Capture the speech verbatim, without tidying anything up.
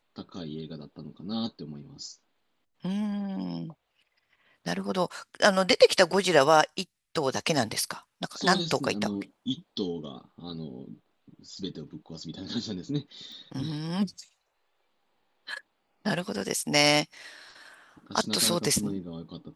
高い映画だったのかなって思います。うーん。なるほど。あの、出てきたゴジラは一頭だけなんですか？なんか何そうですね。頭かいたっけ？あの、一頭が、あの、すべてをぶっ壊すみたいな感じなんですね。うーん。なるほどですね。あ私なとかなかそそうですね。の映画は良かった